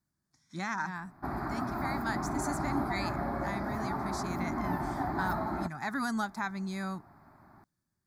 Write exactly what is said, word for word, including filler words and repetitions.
Yeah. yeah. Thank you very much. This has been great. I really appreciate it. And, um, you know, everyone loved having you.